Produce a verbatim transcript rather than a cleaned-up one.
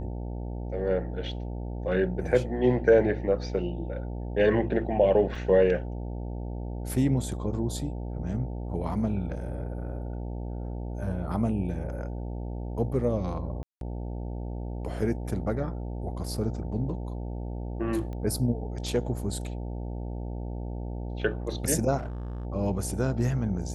تمام قشطة. طيب بتحب ماشي. مين تاني في نفس ال يعني ممكن يكون معروف شوية؟ في موسيقار روسي، تمام، هو عمل آه، آه، عمل آه، اوبرا بحيرة البجع وقصرة البندق. مم. اسمه تشاكوفسكي. بس تشيكوفسكي. ده اه بس ده بيعمل مزيكا